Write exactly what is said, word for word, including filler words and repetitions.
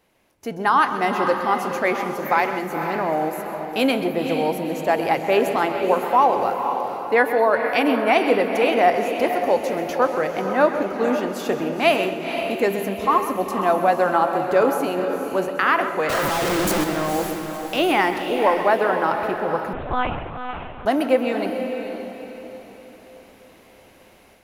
did not measure the concentrations of vitamins and minerals in individuals in the study at baseline or follow-up. Therefore, any negative data is difficult to interpret and no conclusions should be made because it's impossible to know whether or not the dosing was adequate of vitamins and minerals and or whether or not people were compliant. Let me give you an example.